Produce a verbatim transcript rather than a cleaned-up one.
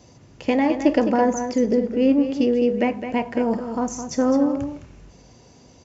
Can I take a bus to the Green Kiwi Backpacker Hostel?